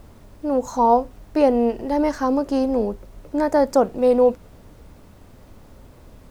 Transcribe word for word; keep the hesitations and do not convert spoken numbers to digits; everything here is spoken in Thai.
หนูขอเปลี่ยนได้ไหมคะเมื่อกี้หนูน่าจะจดเมนู